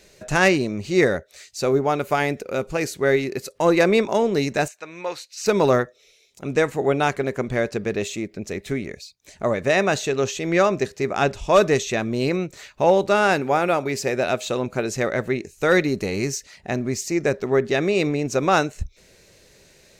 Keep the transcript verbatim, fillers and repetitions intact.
time here. So we want to find a place where it's all yamim only. That's the most similar. And therefore, we're not going to compare it to Bereshit and say two years. All right. Hold on. Why don't we say that Avshalom cut his hair every thirty days? And we see that the word yamim means a month.